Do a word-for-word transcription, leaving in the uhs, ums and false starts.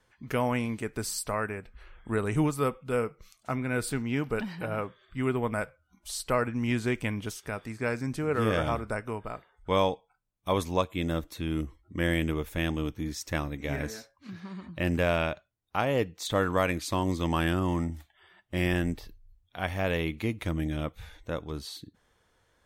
going and get this started, really? Who was the, the I'm going to assume you, but uh, you were the one that started music and just got these guys into it, or yeah. how did that go about? Well, I was lucky enough to marry into a family with these talented guys. Yeah, yeah. And uh, I had started writing songs on my own, and I had a gig coming up that was